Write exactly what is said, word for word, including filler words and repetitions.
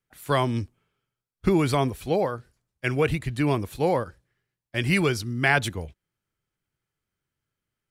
from who was on the floor and what he could do on the floor, and he was magical.